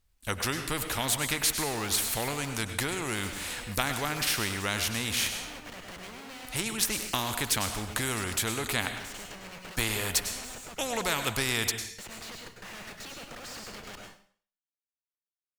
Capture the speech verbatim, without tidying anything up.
A group of cosmic explorers following the guru Bhagwan Shree Rajneesh. He was the archetypal guru to look at. Beard. All about the beard.